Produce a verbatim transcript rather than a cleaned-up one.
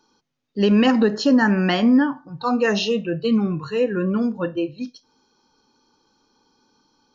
Les maires de Tiananmen ont engagé de dénombrer le nombre des victimes.